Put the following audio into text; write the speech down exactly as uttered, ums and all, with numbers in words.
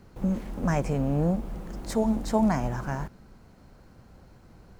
หมายถึงช่วงช่วงไหนเหรอคะ